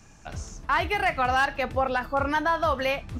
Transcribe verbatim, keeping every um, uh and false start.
Hay que recordar que por la jornada doble